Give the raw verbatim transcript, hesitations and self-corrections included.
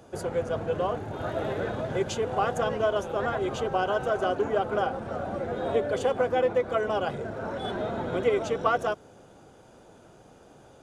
सगळे जमलेलो एकशे पाच आमदार असताना एकशे बाराचा जादुई आकडा हे कशा प्रकारे ते कळणार आहे म्हणजे एकशे पाच